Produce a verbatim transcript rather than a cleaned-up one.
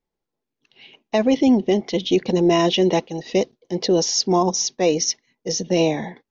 Everything vintage you can imagine that can fit into a small space is there.